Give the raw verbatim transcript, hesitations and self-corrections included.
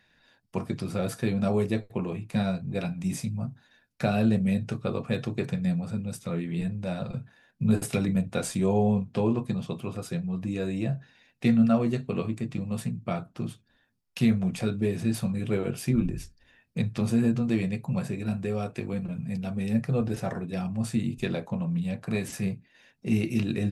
porque tú sabes que hay una huella ecológica grandísima. Cada elemento, cada objeto que tenemos en nuestra vivienda, nuestra alimentación, todo lo que nosotros hacemos día a día, tiene una huella ecológica y tiene unos impactos que muchas veces son irreversibles. Entonces es donde viene como ese gran debate. Bueno, en, en la medida en que nos desarrollamos y que la economía crece, eh, el, el